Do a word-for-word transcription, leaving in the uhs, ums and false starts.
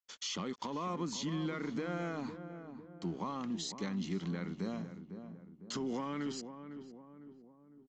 Шайқалабыз жиллерде, туған үскен жерлерде, туған үскен